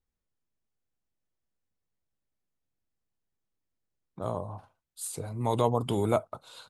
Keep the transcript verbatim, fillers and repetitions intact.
اه بس يعني الموضوع برضو لا،